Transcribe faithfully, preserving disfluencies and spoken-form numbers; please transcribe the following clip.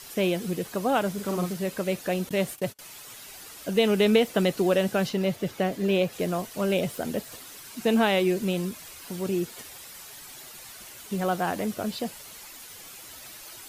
säga hur det ska vara, så kan man försöka väcka intresse. Det är nog den bästa metoden, kanske näst efter leken och, och läsandet. Sen har jag ju min favorit i hela världen kanske.